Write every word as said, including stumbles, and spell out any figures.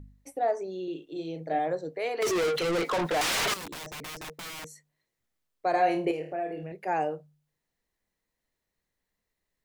y, y entrar a los hoteles y ver qué es el comprar y hacer eso pues para vender, para abrir mercado.